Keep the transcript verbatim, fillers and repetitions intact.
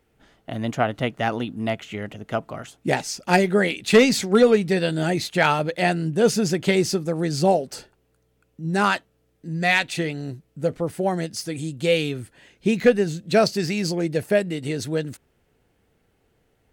and then try to take that leap next year to the Cup cars. Yes, I agree. Chase really did a nice job, and this is a case of the result not matching the performance that he gave. He could have just as easily defended his win.